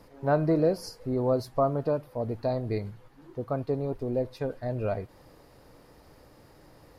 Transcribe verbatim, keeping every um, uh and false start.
Nonetheless, he was permitted, for the time being, to continue to lecture and write.